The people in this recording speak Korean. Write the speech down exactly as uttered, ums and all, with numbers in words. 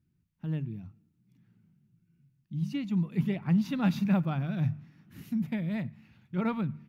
할렐루야. 이제 좀 이게 안심하시나 봐요. 근데 여러분